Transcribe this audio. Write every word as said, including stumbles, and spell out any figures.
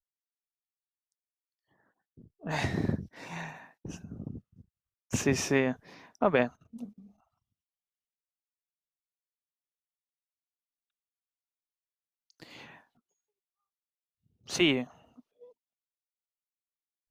Eh, Sì, sì. Vabbè. Sì.